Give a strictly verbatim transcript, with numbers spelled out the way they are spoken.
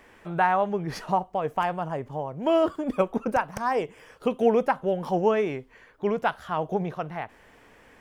ได้ว่ามึงชอบปล่อยไฟมาไถ่พรมึงเดี๋ยวกูจัดให้คือกูรู้จักวงเขาเว้ยกูรู้จักเขากูมีคอนแทค